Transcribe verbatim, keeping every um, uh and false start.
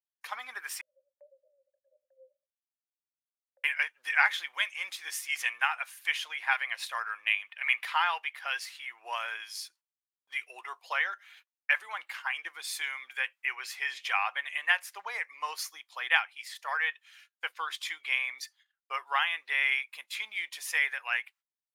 coming into the season, it actually went into the season not officially having a starter named. I mean, Kyle, because he was the older player, everyone kind of assumed that it was his job, and, and that's the way it mostly played out. He started the first two games, but Ryan Day continued to say that, like,